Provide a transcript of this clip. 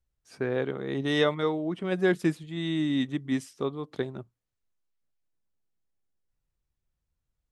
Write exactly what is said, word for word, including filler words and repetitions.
Sério, ele é o meu último exercício de, de bíceps, todo o treino.